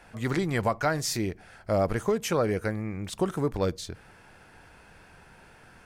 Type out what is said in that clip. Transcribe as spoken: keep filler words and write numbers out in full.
объявление вакансии, приходит человек, сколько вы платите?